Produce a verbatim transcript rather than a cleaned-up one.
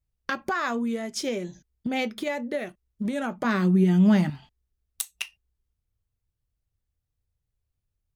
apar wiye acel med ki adek bino apar wiye angwen.